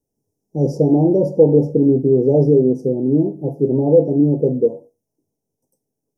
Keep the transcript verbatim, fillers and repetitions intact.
El xaman dels pobles primitius d'Àsia i Oceania afirmava tenir aquest do.